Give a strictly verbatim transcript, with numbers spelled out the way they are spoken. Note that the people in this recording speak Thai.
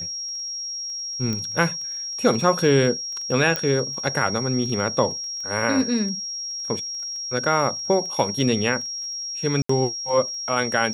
อืมอ่ะที่ผมชอบคืออย่างแรกคืออากาศเนาะมันมีหิมะตกอ่าอืมอืมผมแล้วก็พวกของกินอย่างเงี้ยคือมันดูอลังการ